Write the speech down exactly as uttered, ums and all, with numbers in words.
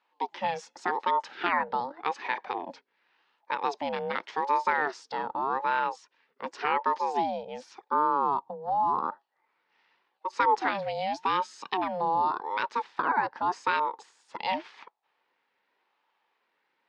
because something terrible has happened. Like there's been a natural disaster, or there's a terrible disease, or war. But sometimes we use this in a more metaphorical sense, if